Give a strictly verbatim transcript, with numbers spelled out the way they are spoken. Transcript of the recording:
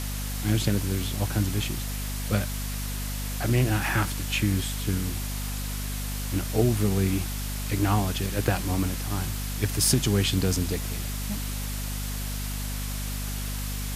I understand that there's all kinds of issues, but I may not have to choose to, you know, overly acknowledge it at that moment in time if the situation doesn't dictate it.